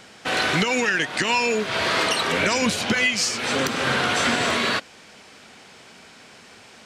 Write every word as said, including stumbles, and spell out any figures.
Nowhere to go, no space.